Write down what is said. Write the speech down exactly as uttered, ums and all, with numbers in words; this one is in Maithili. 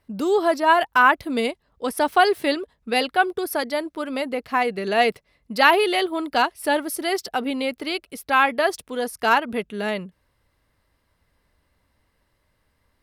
दू हजार आठ मे ओ सफल फिल्म वेलकम टू सज्जनपुरमे देखाइ देलथि, जाहि लेल हुनका सर्वश्रेष्ठ अभिनेत्रीक स्टारडस्ट पुरस्कार भेटलनि।